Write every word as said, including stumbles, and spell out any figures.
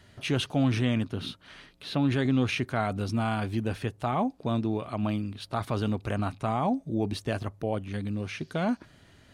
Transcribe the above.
Tias congênitas, que são diagnosticadas na vida fetal, quando a mãe está fazendo o pré-natal, o obstetra pode diagnosticar.